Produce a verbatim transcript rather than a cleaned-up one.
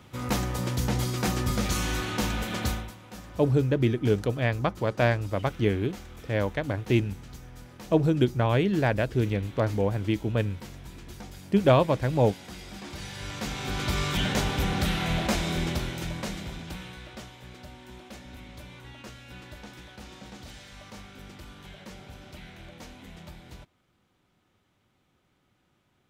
Ông Hưng đã bị lực lượng công an bắt quả tang và bắt giữ, theo các bản tin. Ông Hưng được nói là đã thừa nhận toàn bộ hành vi của mình. Trước đó vào tháng một,